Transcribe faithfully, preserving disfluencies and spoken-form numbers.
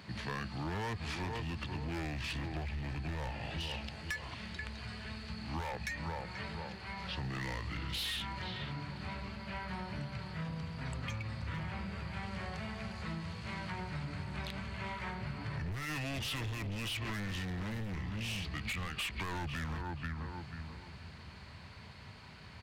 In fact, right, right, look at the world to the bottom of the glass. Rub, rub, rub, something like this. We have also heard whisperings and rumors that Jack Sparrow be, be, be, be,